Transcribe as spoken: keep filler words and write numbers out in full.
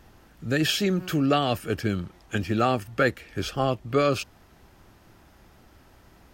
They seemed to laugh at him, and he laughed back. His heart burst.